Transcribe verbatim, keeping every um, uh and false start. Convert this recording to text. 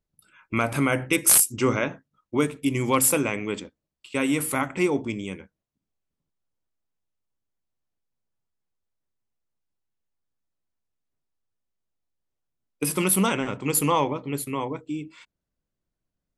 Mathematics जो है वो एक यूनिवर्सल लैंग्वेज है। क्या ये फैक्ट है या ओपिनियन है? जैसे तुमने सुना है ना, तुमने सुना होगा तुमने सुना होगा कि